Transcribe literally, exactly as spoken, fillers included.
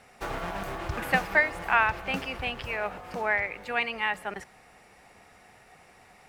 So first off, thank you, thank you for joining us on this